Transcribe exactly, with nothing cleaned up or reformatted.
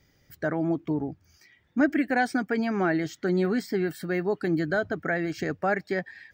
второму туру. Мы прекрасно понимали, что не выставив своего кандидата, правящая партия